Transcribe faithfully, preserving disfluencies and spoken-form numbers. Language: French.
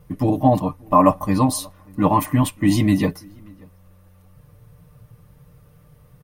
et pour rendre, par leur présence, leur influence plus immédiate.